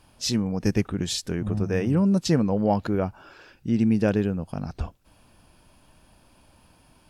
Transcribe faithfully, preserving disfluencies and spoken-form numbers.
チームも出てくるしということで、うん、いろんなチームの思惑が入り乱れるのかなと。